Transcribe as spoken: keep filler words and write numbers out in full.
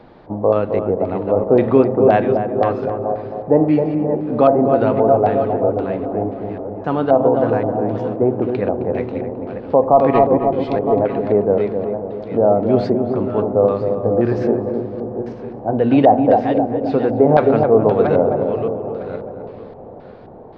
But they gave a number. So it goes to various process. Then we got into the above the line, above the line. Some of the above the line they took care of directly. For copyright, like they have to pay the, the music composer, the lyricist, and the lead actors, so that they have control over the